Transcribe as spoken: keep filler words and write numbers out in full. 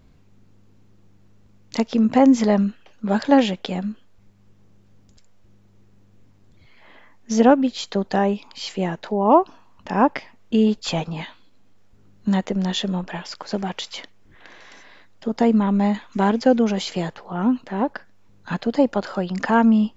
takim pędzlem, wachlarzykiem zrobić tutaj światło, tak, i cienie na tym naszym obrazku. Zobaczcie. Tutaj mamy bardzo dużo światła, tak, a tutaj pod choinkami